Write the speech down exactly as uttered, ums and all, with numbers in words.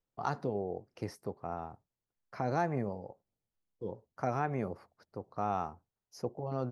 後を消すとか、鏡を、そう鏡を拭くとか、そこの